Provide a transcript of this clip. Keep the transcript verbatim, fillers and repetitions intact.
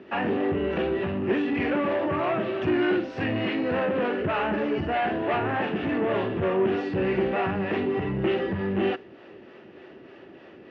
If you don't want to sing her goodbyes, that's why you won't go to say goodbye.